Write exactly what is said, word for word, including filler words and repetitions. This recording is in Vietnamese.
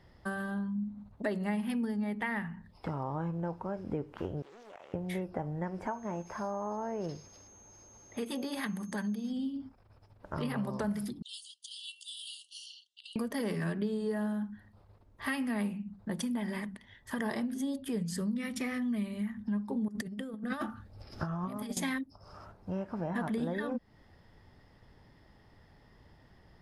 uh, bảy ngày hay mười ngày ta? Trời ơi, em đâu có điều kiện, em đi tầm năm sáu ngày thôi. Thế thì đi hẳn một tuần đi. Ờ, Đi hẳn một tuần thì chị có thể ờ, đi ờ, hai ngày ở trên Đà Lạt, sau đó em di chuyển xuống Nha Trang nè, nó cùng một tuyến đường đó. Em ờ, thấy sao? nghe có vẻ Hợp hợp lý lý á. không?